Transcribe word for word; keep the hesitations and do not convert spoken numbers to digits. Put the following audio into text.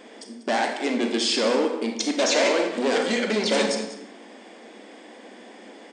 back into the show and keep That's it going. Right. Yeah. If you, I mean, That's right.